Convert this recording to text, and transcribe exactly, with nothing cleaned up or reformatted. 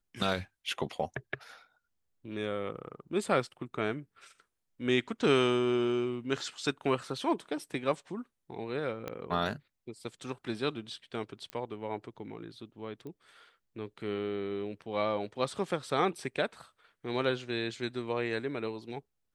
Ouais, je comprends. Mais, euh, mais ça reste cool quand même. Mais écoute, euh, merci pour cette conversation. En tout cas, c'était grave cool. En vrai, euh, Ouais. ça fait toujours plaisir de discuter un peu de sport, de voir un peu comment les autres voient et tout. Donc, euh, on pourra, on pourra se refaire ça, un de ces quatre. Mais moi, là, je vais, je vais devoir y aller, malheureusement.